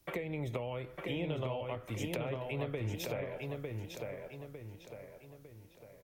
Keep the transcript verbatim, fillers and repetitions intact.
Keningsdei, ien en al aktiviteit yn 'e binnenstêd.